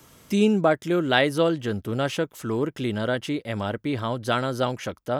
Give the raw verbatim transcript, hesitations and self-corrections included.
तीन बाटल्यो Lizol जंतुनाशक follower क्लीनराची MRP हांव जाणा जावंक शकतां?